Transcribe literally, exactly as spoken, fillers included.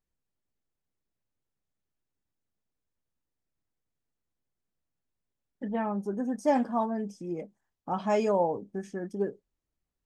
是这样子，就是健康问题啊，还有就是这个